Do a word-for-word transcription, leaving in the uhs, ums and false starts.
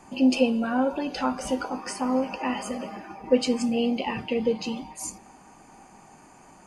They contain mildly toxic oxalic acid, which is named after the genus.